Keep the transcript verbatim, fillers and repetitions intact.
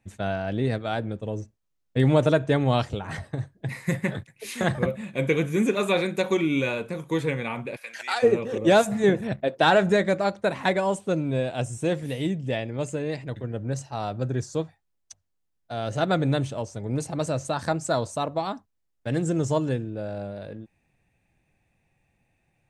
فليه هبقى قاعد مترازي؟ هما تلات ايام واخلع. انت كنت تنزل اصلا عشان تاكل تاكل كشري من عند افندينا ده يا وخلاص. ابني، انت عارف دي كانت اكتر حاجه اصلا اساسيه في العيد. يعني مثلا إيه، احنا كنا بنصحى بدري الصبح. آه ساعات ما بننامش اصلا، كنا بنصحى مثلا الساعه خمسة او الساعه أربعة، فننزل نصلي ال-